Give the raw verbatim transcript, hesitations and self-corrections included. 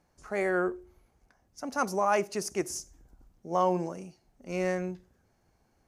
prayer, sometimes life just gets lonely, and